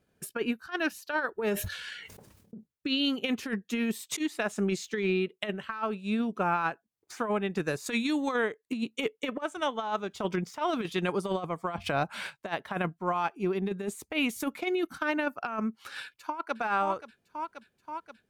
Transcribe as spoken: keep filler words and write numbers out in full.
But you kind of start with being introduced to Sesame Street and how you got thrown into this. So you were, it, it wasn't a love of children's television, it was a love of Russia that kind of brought you into this space. So can you kind of um, talk about, talk, talk, talk,